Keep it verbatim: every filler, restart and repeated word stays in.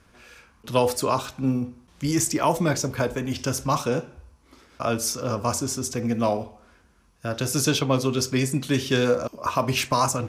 darauf zu achten, wie ist die Aufmerksamkeit, wenn ich das mache, als äh, was ist es denn genau. Ja, das ist ja schon mal so das Wesentliche. Habe ich Spaß an